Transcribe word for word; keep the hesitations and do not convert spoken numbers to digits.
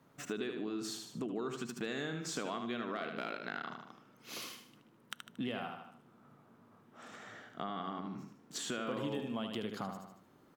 that it was the worst it's been, so I'm going to write about it now. Yeah. Um. So, but he didn't like get a con-